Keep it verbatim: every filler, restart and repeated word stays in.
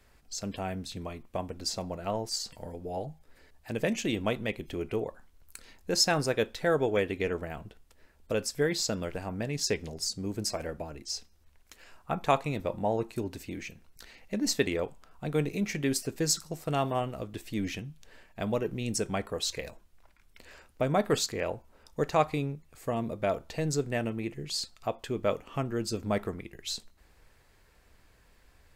Sometimes you might bump into someone else or a wall, and eventually you might make it to a door. This sounds like a terrible way to get around, but it's very similar to how many signals move inside our bodies. I'm talking about molecule diffusion. In this video, I'm going to introduce the physical phenomenon of diffusion and what it means at microscale. By microscale, we're talking from about tens of nanometers up to about hundreds of micrometers.